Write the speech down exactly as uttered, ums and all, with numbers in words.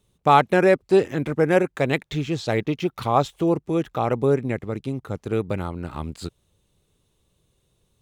Partner app تہٕ entrepreneur connect ہِش سائٹہٕ چھِ خاص طور پٲٹھۍ کارٕبٲرۍ نیٹ ورکنگ خٲطرٕ بناونہٕ آمٕژ۔